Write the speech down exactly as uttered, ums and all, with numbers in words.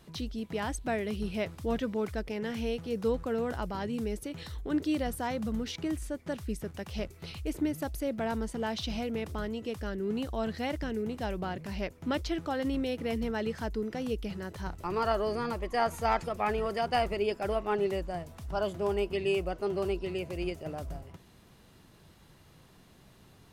ची की प्यास बढ़ रही है। वाटर बोर्ड का कहना है कि दो करोड़ आबादी में से उनकी रसाई बमुश्किल सत्तर फीसद तक है। इसमें सबसे बड़ा मसला शहर में पानी के कानूनी और गैर कानूनी कारोबार का है। मच्छर कॉलोनी में एक रहने वाली खातून का ये कहना था। हमारा रोजाना पचास साठ का पानी हो जाता है, फिर ये कड़वा पानी लेता है फर्श धोने के लिए, बर्तन धोने के लिए, फिर ये चलाता है।